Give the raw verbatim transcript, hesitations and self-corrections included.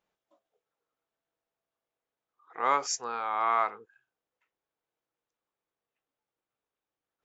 красная армия